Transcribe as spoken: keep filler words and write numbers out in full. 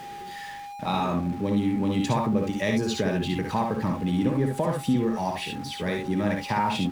Um, when you when you talk about the exit strategy of a copper company, you don't you have far fewer options, right? The amount of cash and